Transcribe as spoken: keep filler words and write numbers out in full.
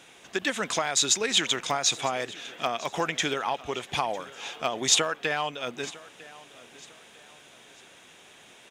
The different classes, lasers are classified uh, according to their output of power. Uh, we start down, uh, this